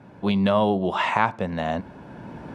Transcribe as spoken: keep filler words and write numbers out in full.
we know will happen then